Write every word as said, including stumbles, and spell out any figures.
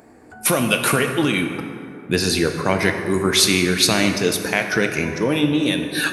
From the Crit Loop, this is your project overseer scientist, Patrick, and joining me in